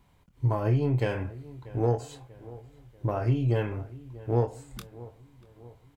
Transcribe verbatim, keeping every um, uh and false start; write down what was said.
Mohegan Wolf, Mohegan Wolf.